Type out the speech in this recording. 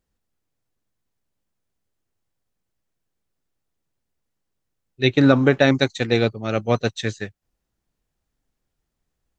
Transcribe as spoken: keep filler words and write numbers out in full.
लेकिन लंबे टाइम तक चलेगा तुम्हारा बहुत अच्छे से।